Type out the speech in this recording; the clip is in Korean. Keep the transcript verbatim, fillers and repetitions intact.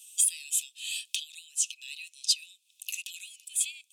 쌓여서 더러워지기 마련이죠. 그 더러운 것을